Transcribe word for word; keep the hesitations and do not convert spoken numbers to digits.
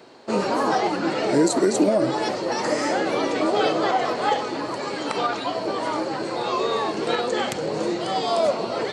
It's, it's warm.